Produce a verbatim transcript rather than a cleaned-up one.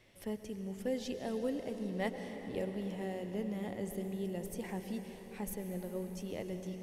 الوفاة المفاجئة والأليمة يرويها لنا الزميل الصحفي حسن الغوتي الذي